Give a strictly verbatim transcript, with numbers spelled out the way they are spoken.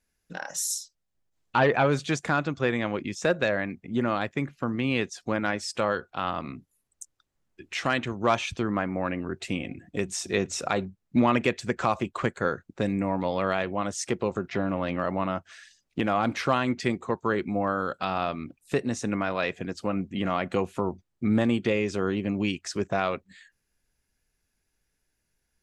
Nice. I, I was just contemplating on what you said there. And, you know, I think for me, it's when I start um, trying to rush through my morning routine. It's, it's, I want to get to the coffee quicker than normal, or I want to skip over journaling, or I want to, you know, I'm trying to incorporate more um, fitness into my life. And it's when, you know, I go for many days or even weeks without